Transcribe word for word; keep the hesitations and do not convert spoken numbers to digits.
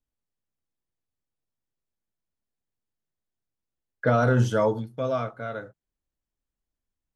Cara, eu já ouvi falar, cara.